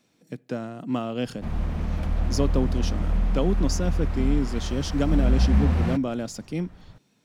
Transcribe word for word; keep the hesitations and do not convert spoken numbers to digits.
את המערכת. זו טעות ראשונה. טעות נוספת היא זה שיש גם מנהלי שיווק וגם בעלי עסקים